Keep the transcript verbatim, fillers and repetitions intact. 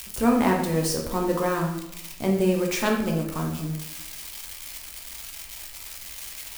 thrown Abderus upon the ground, and they were trampling upon him.